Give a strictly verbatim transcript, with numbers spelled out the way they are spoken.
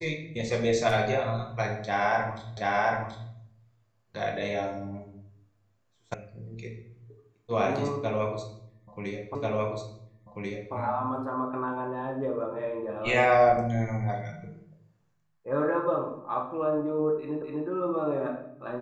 sih biasa-biasa aja, lancar, lancar, nggak ada yang susah mungkin. Itu aja sih Hmm, kalau aku sih kuliah. Kalau aku sih kuliah. pengalaman sama kenangannya aja bang ya yang jalan. Ya benar. Ya udah bang, aku lanjut ini ini dulu bang ya. Lanjut